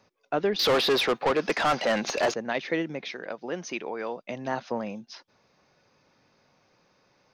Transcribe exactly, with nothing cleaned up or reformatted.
Other sources reported the contents as a nitrated mixture of linseed oil and naphthalenes.